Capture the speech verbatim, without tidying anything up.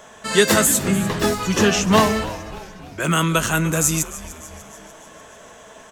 یه تصویر تو چشما به من بخند عزیز.